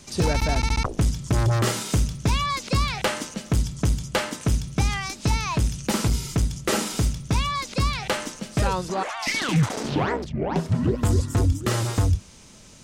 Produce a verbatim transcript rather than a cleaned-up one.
two F M. Sounds like